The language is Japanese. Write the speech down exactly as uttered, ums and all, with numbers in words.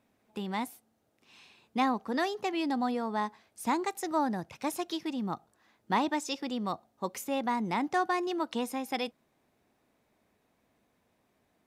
ています。なおこのインタビューの模様はさんがつ号の高崎フリも前橋フリも北西版南東版にも掲載され